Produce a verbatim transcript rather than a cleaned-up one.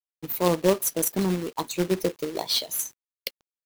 and for adults was commonly attributed to Lascias.